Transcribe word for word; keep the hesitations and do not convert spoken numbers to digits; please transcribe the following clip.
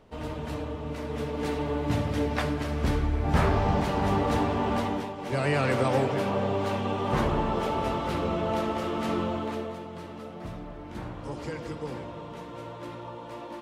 Derrière les barreaux. Pour quelques mots.